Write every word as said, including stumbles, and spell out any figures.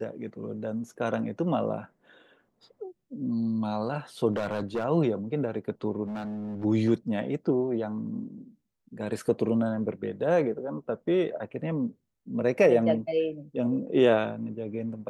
ada gitu loh. Dan sekarang itu malah malah saudara jauh ya, mungkin dari keturunan buyutnya itu yang garis keturunan yang berbeda gitu kan, tapi akhirnya mereka yang ngejagain. yang iya ngejagain tempat